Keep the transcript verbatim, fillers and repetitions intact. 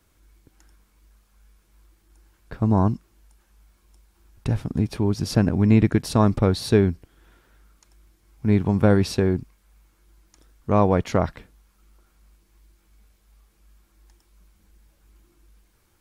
Come on. Definitely towards the centre. We need a good signpost soon. We need one very soon. Railway track.